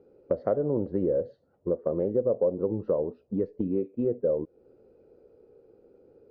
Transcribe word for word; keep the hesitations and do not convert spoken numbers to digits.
Passaren uns dies, la femella va pondre uns ous i estigué quieta el